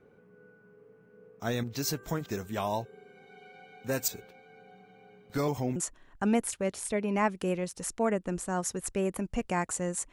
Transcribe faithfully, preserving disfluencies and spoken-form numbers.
I am disappointed of y'all. That's it. Go home. Amidst which sturdy navigators disported themselves with spades and pickaxes,